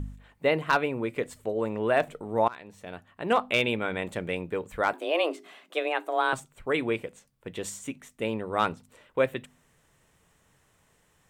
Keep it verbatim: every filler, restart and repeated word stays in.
then having wickets falling left, right and centre, and not any momentum being built throughout the innings, giving up the last three wickets for just sixteen runs, where for